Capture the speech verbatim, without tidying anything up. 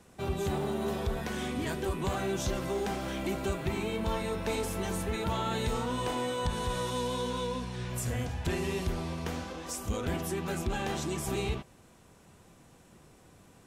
Я тобою живу і тобі мою пісню співаю. Це ти створив ці безмежні світ.